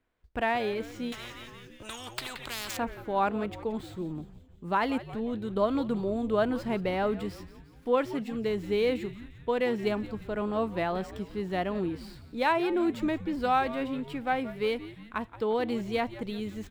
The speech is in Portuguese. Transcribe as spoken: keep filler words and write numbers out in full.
para esse núcleo, para essa forma de consumo. Vale Tudo, Dono do Mundo, Anos Rebeldes, Força de um Desejo, por exemplo, foram novelas que fizeram isso. E aí no último episódio a gente vai ver atores e atrizes